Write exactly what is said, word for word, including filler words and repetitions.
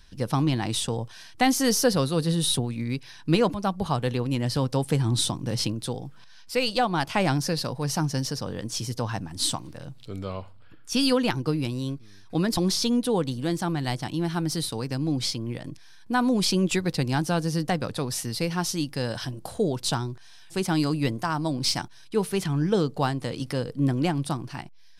一个方面来说，但是射手座就是属于没有碰到不好的流年的时候都非常爽的星座，所以要么太阳射手或上升射手的人其实都还蛮爽的，真的哦。其实有两个原因，我们从星座理论上面来讲，因为他们是所谓的木星人，那木星 Jupiter 你要知道这是代表宙斯，所以他是一个很扩张非常有远大梦想又非常乐观的一个能量状态，